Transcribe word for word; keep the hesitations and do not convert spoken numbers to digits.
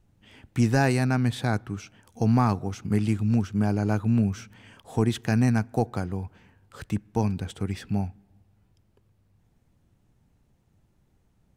Πηδάει ανάμεσά τους ο μάγος με λυγμούς, με αλλαλαγμούς, χωρίς κανένα κόκαλο, χτυπώντας το ρυθμό.